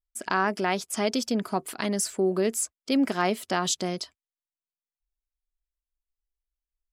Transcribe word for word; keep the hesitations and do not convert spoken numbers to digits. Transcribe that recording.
A gleichzeitig den Kopf eines Vogels, dem Greif, darstellt.